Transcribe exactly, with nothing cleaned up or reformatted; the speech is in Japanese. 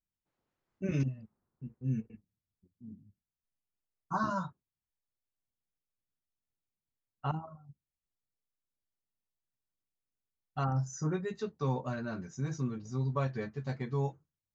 うん。うん、うん、うん。ああ、ああ、ああ、それでちょっとあれなんですね。そのリゾートバイトやってたけど、